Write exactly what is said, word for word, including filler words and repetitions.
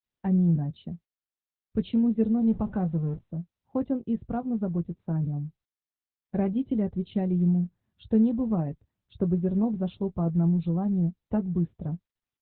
а не иначе. Почему Зерно не показывается, хоть он и исправно заботится о нем? Родители отвечали ему, что не бывает, чтобы зерно взошло по одному желанию так быстро.